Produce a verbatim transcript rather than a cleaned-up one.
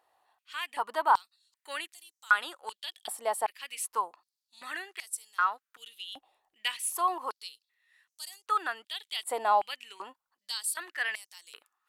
हा धबधबा कोणीतरी पाणी ओतत असल्यासारखा दिसतो, म्हणून त्याचे नाव पूर्वी दासोंग होते, परंतु नंतर त्याचे नाव बदलून दासम करण्यात आले.